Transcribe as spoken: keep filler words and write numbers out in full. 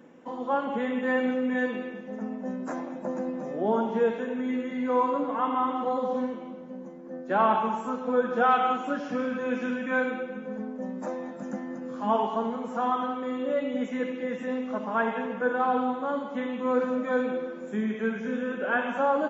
Tuğan kendimden on yedi milyonum aman olsun. Jartısı köl, jartısı şölde üzülgen. Halkının sanı menen esepkesin, Kıtay'dın bir alından ken görüngen. Süйтіп жүріп ән салып